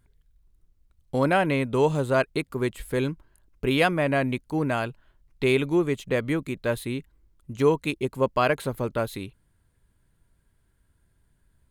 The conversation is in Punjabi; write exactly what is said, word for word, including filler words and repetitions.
ਉਨ੍ਹਾਂ ਨੇ ਦੋ ਹਜ਼ਾਰ ਇੱਕ ਵਿੱਚ ਫਿਲਮ 'ਪ੍ਰਿਆਮੈਨਾ ਨੀਕੂ' ਨਾਲ ਤੇਲਗੂ ਵਿੱਚ ਡੈਬਿਊ ਕੀਤਾ ਸੀ, ਜੋ ਕਿ ਇੱਕ ਵਪਾਰਕ ਸਫਲਤਾ ਸੀ।